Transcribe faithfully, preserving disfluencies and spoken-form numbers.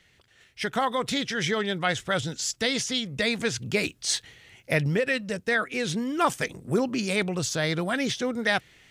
Chicago Teachers Union Vice President Stacey Davis Gates admitted that there is nothing we'll be able to say to any student at